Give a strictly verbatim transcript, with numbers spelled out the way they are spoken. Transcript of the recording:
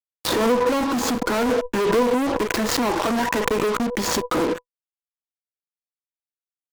Sur le plan piscicole, le Douro est classé en première catégorie piscicole.